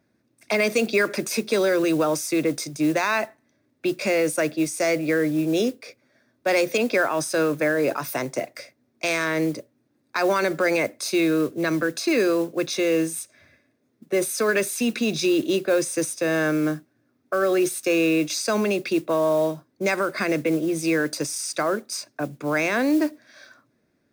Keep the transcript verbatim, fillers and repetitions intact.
And I think you're particularly well suited to do that because, like you said, you're unique, but I think you're also very authentic. And I want to bring it to number two, which is this sort of C P G ecosystem, early stage, so many people, never kind of been easier to start a brand.